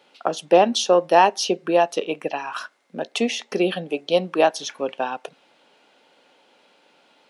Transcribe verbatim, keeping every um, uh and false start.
As bern soldaatsje boarte ik graach, mar thús krigen wy gjin boartersguodwapen.